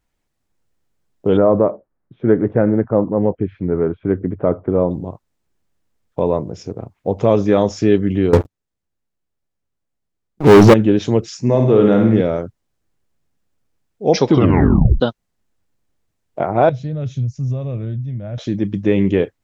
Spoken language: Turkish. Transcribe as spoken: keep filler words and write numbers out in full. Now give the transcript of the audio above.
Böyle ada sürekli kendini kanıtlama peşinde, böyle sürekli bir takdir alma falan mesela. O tarz yansıyabiliyor. O yüzden gelişim açısından da önemli ya. Çok Optimum. önemli. Ya her şeyin aşırısı zarar, öyle değil mi? Her şeyde bir denge.